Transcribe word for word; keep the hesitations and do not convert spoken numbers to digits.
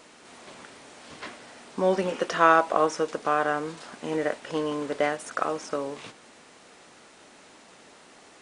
molding at the top, also at the bottom. I ended up painting the desk also.